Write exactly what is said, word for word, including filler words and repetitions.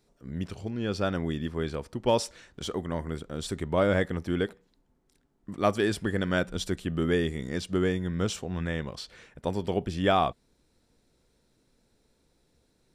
mitochondria zijn en hoe je die voor jezelf toepast. Dus ook nog een, een stukje biohacken natuurlijk. Laten we eerst beginnen met een stukje beweging. Is beweging een must voor ondernemers? Het antwoord erop is ja.